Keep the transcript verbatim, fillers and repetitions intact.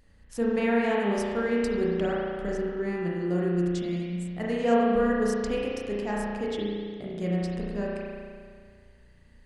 So Mariana was hurried to a dark prison room and loaded with chains, and the yellow bird was taken to the castle kitchen and given to the cook.